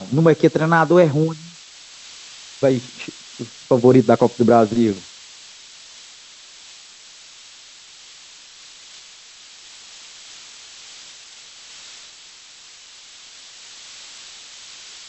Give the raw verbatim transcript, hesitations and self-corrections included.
Numa que treinador é ruim, vai o favorito da Copa do Brasil.